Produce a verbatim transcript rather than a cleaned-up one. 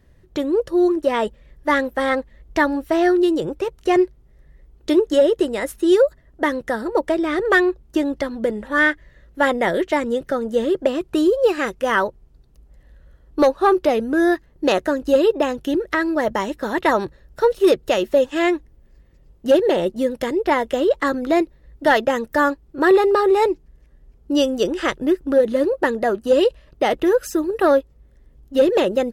Trứng thuôn dài, vàng vàng, trồng veo như những tép chanh. Trứng dế thì nhỏ xíu, bằng cỡ một cái lá măng chưng trong bình hoa và nở ra những con dế bé tí như hạt gạo. Một hôm trời mưa, mẹ con dế đang kiếm ăn ngoài bãi cỏ rộng, không kịp chạy về hang. Dế mẹ giương cánh ra gáy ầm lên, gọi đàn con, mau lên mau lên. Nhưng những hạt nước mưa lớn bằng đầu dế đã rớt xuống rồi. Dế mẹ nhanh